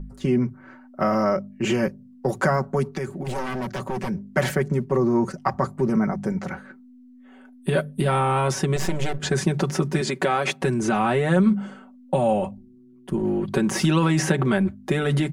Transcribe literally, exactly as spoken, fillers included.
tím, že OK, pojďte, uděláme takový ten perfektní produkt a pak půjdeme na ten trh. Já, já si myslím, že přesně to, co ty říkáš, ten zájem o tu, ten cílový segment, ty lidi,